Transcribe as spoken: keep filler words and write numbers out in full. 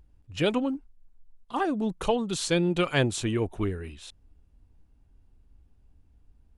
Gentlemen, I will condescend to answer your queries.